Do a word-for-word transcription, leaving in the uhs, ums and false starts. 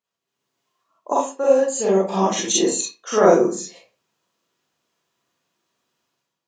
Of birds there are partridges, crows,